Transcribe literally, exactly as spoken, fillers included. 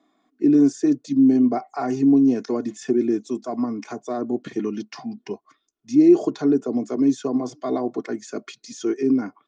e leng se timmeng baahi monyetla wa ditshebeletso tsa mantlha tsa bophelo le thuto. D A e kgothaletsa motsamaisi wa masepala ho potlakisa phetiso ena